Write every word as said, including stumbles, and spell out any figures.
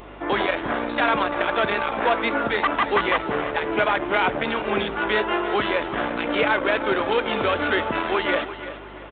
Oh yeah, shout out my daughter, then I got this space. Oh yeah, that clever graph in your own space. Oh yeah, I get I read to the whole industry. Oh yeah.